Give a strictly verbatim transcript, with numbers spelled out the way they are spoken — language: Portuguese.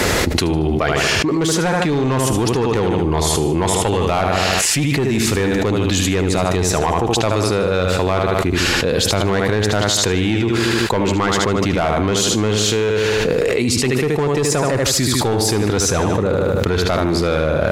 Muito bem. Mas será que o nosso gosto ou até o nosso, o nosso paladar fica diferente quando desviamos a atenção? Há pouco estavas a, a falar que uh, estás no ecrã, estás distraído, comes mais quantidade, mas, mas uh, isso tem que ver com atenção. É preciso concentração para, para estarmos a